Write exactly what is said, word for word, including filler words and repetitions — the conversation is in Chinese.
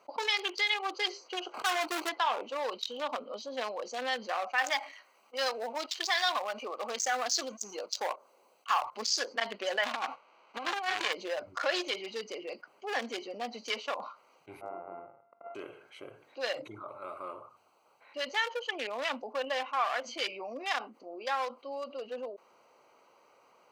后面就经历过这，就是看过这些道理之后，我其实很多事情，我现在只要发现，因为我会出现任何问题，我都会先问是不是自己的错。好，不是，那就别内耗。能不能解决？可以解决就解决，不能解决那就接受。嗯，是是，对，挺好的哈。对，这样就是你永远不会内耗，而且永远不要多对，就是。